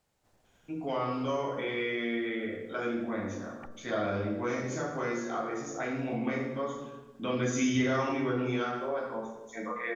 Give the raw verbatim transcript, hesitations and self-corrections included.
Cuando eh, la delincuencia, o sea, la delincuencia, pues a veces hay momentos donde sí llega a un nivel muy alto, entonces siento que